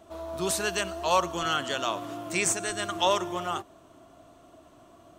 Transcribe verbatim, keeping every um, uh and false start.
दूसरे दिन और गुनाह जलाओ, तीसरे दिन और गुनाह।